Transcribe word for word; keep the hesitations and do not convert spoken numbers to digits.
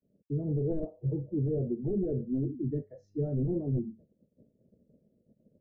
L'endroit est recouvert de goliadiers et d'acacias non endémiques.